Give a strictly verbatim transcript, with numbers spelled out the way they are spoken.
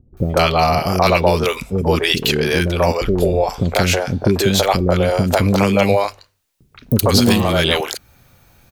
alla, alla badrum. Och det gick, det drar väl på kanske en tusenlapp eller femtonhundra månader. Och så fick man välja olika.